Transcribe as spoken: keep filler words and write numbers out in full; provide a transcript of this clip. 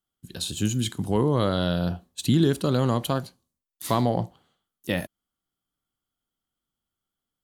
Altså, jeg synes, vi skal prøve at stile efter at lave en optakt fremover. Ja.